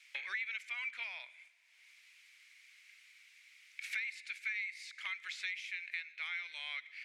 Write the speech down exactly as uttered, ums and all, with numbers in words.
or even a phone call. Face-to-face conversation and dialogue